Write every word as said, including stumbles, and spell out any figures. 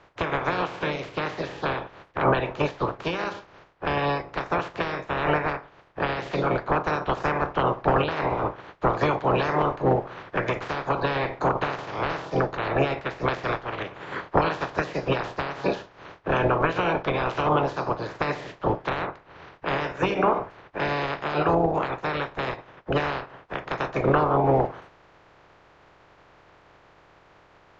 και βεβαίως οι σχέσεις Αμερικής-Τουρκίας, καθώς και θα έλεγα συνολικότερα το θέμα των πολέμων, των δύο πολέμων που διεξάγονται κοντά σε εμάς, στην Ουκρανία και στη Μέση Ανατολή. Όλες αυτές οι διαστάσεις, νομίζω επηρεαζόμενες από τις θέσεις του Τραμπ, δίνουν αλλού, αν θέλετε, μια, κατά τη γνώμη μου,